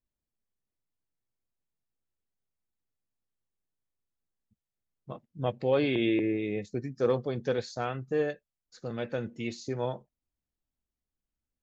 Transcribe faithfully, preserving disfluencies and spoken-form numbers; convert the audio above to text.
Ma, ma poi, se ti interrompo, interessante, secondo me tantissimo.